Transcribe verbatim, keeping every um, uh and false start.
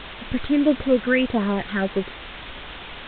pretended to agree to how it houses